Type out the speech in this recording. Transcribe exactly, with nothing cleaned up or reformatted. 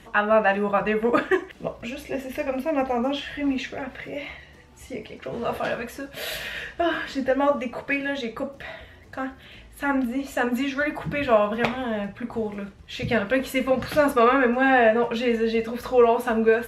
avant d'aller au rendez-vous. Bon, juste laisser ça comme ça en attendant, je ferai mes cheveux après. S'il y a quelque chose à faire avec ça. Oh, j'ai tellement hâte de découper là, j'ai coupe quand? Samedi, samedi, je veux les couper genre vraiment euh, plus court là. Je sais qu'il y en a plein qui s'y font pousser en ce moment, mais moi euh, non, j'ai trouve trop long, ça me gosse.